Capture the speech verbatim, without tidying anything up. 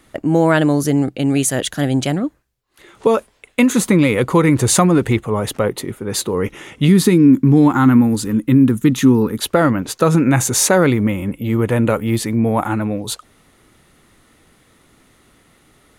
more animals in, in research kind of in general? Well, interestingly, according to some of the people I spoke to for this story, using more animals in individual experiments doesn't necessarily mean you would end up using more animals